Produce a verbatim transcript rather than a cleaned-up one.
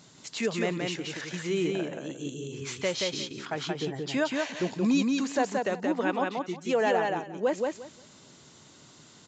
même les cheveux frisés euh, et, et sèches et, et fragiles de nature. Donc, donc mis tout ça bout à bout, vraiment, tu t'es dit, oh là là, là, l'Ouest,